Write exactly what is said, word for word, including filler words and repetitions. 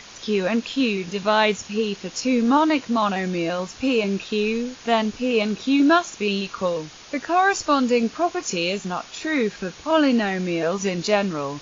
Q and Q divides P for two monic monomials P and Q, then P and Q must be equal. The corresponding property is not true for polynomials in general.